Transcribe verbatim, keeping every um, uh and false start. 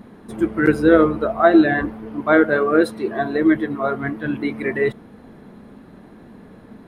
is to preserve the island biodiversity and limit environmental degradation.